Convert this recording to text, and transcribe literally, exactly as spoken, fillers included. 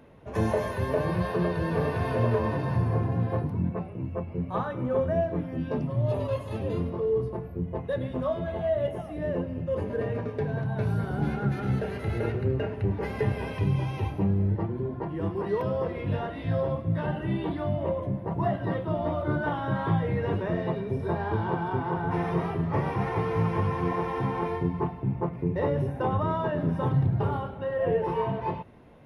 Año de mil novecientos, de mil novecientos treinta. Ya murió Hilario Carrillo, fue rector de la defensa. Estaba en Santa Teresa